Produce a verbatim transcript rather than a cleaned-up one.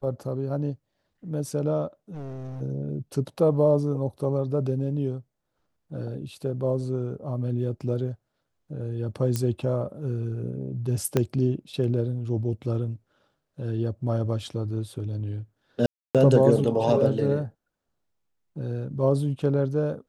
var tabii. Hani mesela e, tıpta bazı noktalarda deneniyor. E, işte bazı ameliyatları e, yapay zeka e, destekli şeylerin, robotların e, yapmaya başladığı söyleniyor. Ben Hatta de bazı gördüm o haberleri. ülkelerde e, bazı ülkelerde